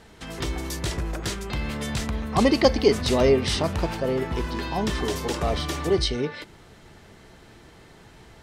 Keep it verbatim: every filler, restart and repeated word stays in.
America থেকে জয়ের সাক্ষাৎকারের একটি অংশ প্রকাশ করেছে